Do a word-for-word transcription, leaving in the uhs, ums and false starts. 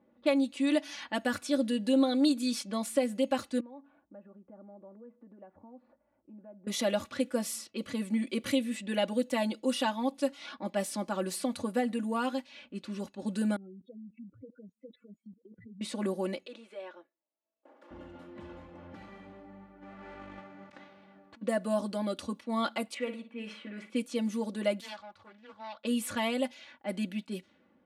Canicule à partir de demain midi dans seize départements, majoritairement dans l'ouest de la France. Une vague de chaleur précoce est prévenue et prévue de la Bretagne aux Charentes, en passant par le centre Val-de-Loire. Et toujours pour demain, une canicule précoce cette fois-ci est prévue sur le Rhône et l'Isère. Tout d'abord, dans notre point actualité, le septième jour de la guerre entre l'Iran et Israël a débuté.